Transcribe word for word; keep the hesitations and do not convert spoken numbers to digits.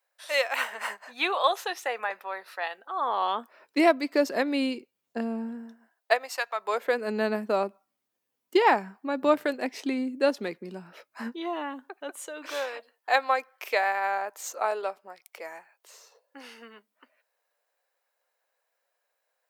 Yeah. You also say my boyfriend. Aww. Yeah, because Emmy, uh, Emmy said my boyfriend, and then I thought, yeah, my boyfriend actually does make me laugh. Yeah, that's so good. And my cats. I love my cats.